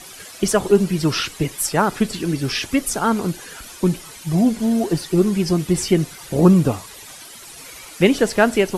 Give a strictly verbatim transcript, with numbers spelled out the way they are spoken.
ist auch irgendwie so spitz, ja, fühlt sich irgendwie so spitz an und, und Bubu ist irgendwie so ein bisschen runder. Wenn ich das Ganze jetzt